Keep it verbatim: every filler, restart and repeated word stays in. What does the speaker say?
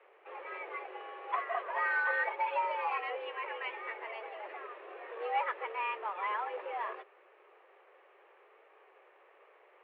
นี่ไว้ทำไมหักคะแนนจริงนี่ไว้หักคะแนนบอกแล้วไม่เชื่อ